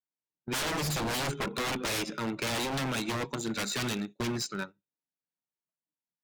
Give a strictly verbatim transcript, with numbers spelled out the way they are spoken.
Viven distribuidos por todo el país, aunque hay una mayor concentración en Queensland.